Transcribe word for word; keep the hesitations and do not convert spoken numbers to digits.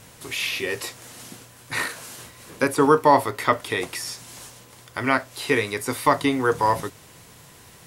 Oh shit. That's a ripoff of Cupcakes. I'm not kidding, it's a fucking ripoff of